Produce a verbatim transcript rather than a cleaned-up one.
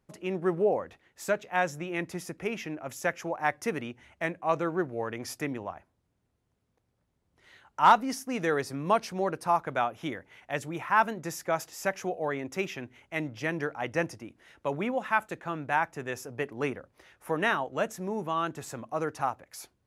in reward, such as the anticipation of sexual activity and other rewarding stimuli. Obviously, there is much more to talk about here, as we haven't discussed sexual orientation and gender identity, but we will have to come back to this a bit later. For now, let's move on to some other topics.